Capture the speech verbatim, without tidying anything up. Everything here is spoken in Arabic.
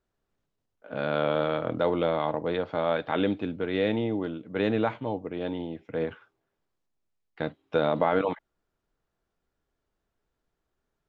آه، دولة عربية، فاتعلمت البرياني والبرياني لحمة وبرياني فراخ. كانت آه، بعملهم.